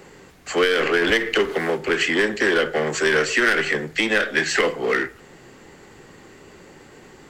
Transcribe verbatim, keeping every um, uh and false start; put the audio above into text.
Fue reelecto como presidente de la Confederación Argentina de Softball.